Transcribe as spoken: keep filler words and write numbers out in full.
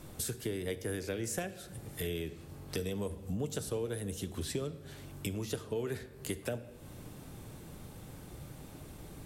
Eso es que hay que realizar. Eh, tenemos muchas obras en ejecución y muchas obras que están